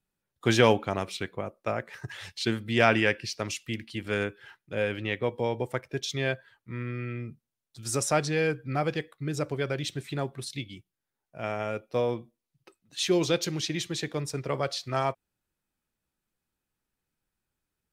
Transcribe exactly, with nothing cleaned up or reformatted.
koziołka na przykład, tak? Czy wbijali jakieś tam szpilki w, w niego, bo, bo faktycznie mm, w zasadzie nawet jak my zapowiadaliśmy finał Plus Ligi, e, to siłą rzeczy musieliśmy się koncentrować na